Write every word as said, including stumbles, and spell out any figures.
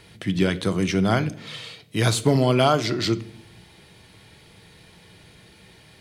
puis directeur régional. Et à ce moment-là, je... je